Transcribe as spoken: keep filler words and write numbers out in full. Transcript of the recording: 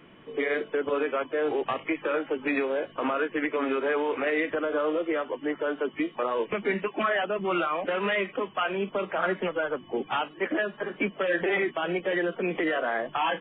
पेड़ पौधे काटते हैं, वो आपकी सहन शक्ति जो है हमारे से भी कमजोर है। वो मैं ये कहना चाहूंगा कि आप अपनी सहन शक्ति बढ़ाओ। मैं पिंटू कुमार यादव बोल रहा हूँ सर। मैं एक तो पानी पर कहानी सुनाता है सबको। आप देख रहे हैं सर कि पर डे पानी का जलस्तर नीचे जा रहा है। आज